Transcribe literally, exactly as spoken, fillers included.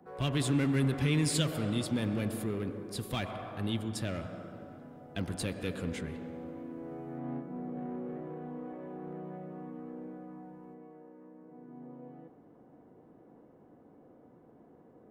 Poppy's remembering the pain and suffering these men went through and to fight an evil terror and protect their country.